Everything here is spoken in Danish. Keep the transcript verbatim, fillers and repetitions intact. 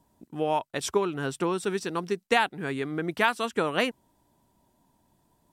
hvor at skålen havde stået, så vidste jeg, at det er der, den hører hjemme. Men min kæreste også gjorde det rent.